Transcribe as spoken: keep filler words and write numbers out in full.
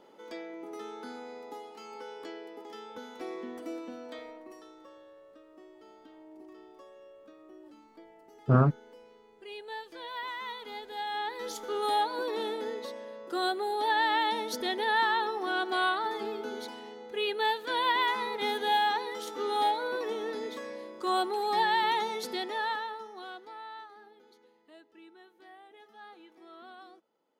Hum? Primavera das flores, como esta não há mais. Primavera das flores, como esta não há mais. A primavera vai e volta.